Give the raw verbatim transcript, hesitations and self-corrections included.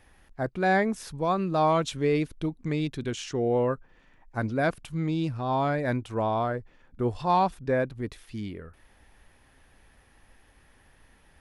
At length one large wave took me to the shore, and left me high and dry, though half dead with fear.